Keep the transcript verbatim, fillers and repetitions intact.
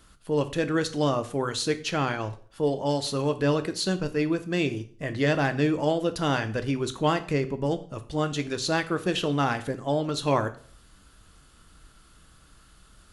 full of tenderest love for a sick child, full also of delicate sympathy with me, and yet I knew all the time that he was quite capable of plunging the sacrificial knife in Alma's heart.